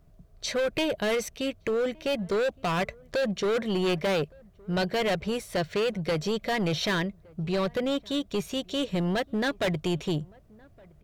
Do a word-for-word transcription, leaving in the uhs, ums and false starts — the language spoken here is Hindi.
छोटे अर्ज की टूल के दो पार्ट तो जोड़ लिए गए, मगर अभी सफेद गजी का निशान ब्योंतने की किसी की हिम्मत न पड़ती थी।